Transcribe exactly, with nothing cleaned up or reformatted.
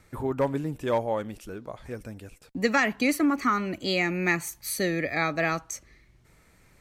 De vill inte jag ha i mitt liv bara, helt enkelt. Det verkar ju som att han är mest sur över att